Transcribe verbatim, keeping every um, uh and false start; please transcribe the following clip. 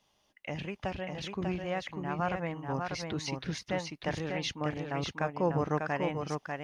Herritarren eskubideak nabarmen murriztu zituzten terrorismoaren aurkako borrokaren